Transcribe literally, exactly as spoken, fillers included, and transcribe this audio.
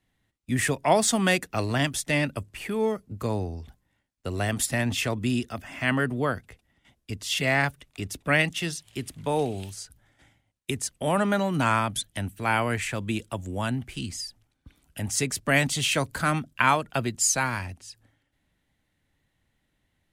You shall also make a lampstand of pure gold. The lampstand shall be of hammered work, its shaft, its branches, its bowls, its ornamental knobs and flowers shall be of one piece, and six branches shall come out of its sides.